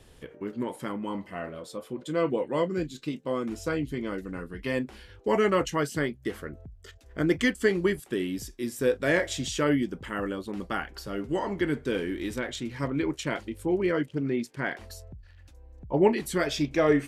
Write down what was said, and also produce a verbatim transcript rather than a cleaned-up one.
We've not found one parallel, so I thought, do you know what, rather than just keep buying the same thing over and over again, why don't I try something different? And the good thing with these is that they actually show you the parallels on the back. So what I'm going to do is actually have a little chat before we open these packs. I wanted to actually go